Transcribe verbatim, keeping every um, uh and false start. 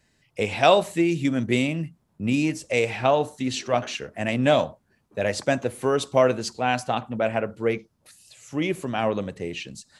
A healthy human being needs a healthy structure. And I know that I spent the first part of this class talking about how to break free from our limitations,